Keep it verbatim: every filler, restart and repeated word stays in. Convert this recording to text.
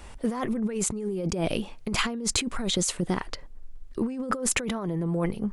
That would waste nearly a day, and time is too precious for that. We will go straight on in the morning.